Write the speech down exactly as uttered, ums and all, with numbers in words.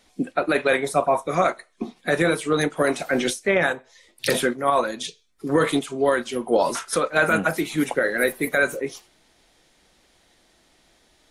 like letting yourself off the hook. I think that's really important to understand and to acknowledge working towards your goals. So that's, mm. that's a huge barrier. And I think that is a